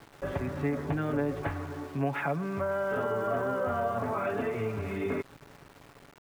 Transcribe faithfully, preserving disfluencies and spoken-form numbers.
to acknowledge Muhammad.